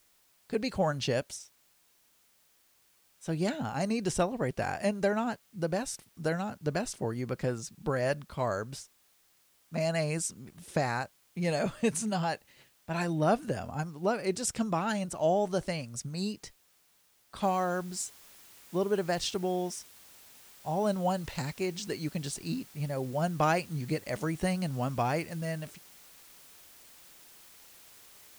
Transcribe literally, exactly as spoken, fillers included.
Could be corn chips. So yeah, I need to celebrate that. And they're not the best. They're not the best for you because bread, carbs, mayonnaise, fat, you know, it's not, but I love them. I'm love it. Just combines all the things, meat, carbs, a little bit of vegetables, all in one package that you can just eat, you know, one bite and you get everything in one bite. And then if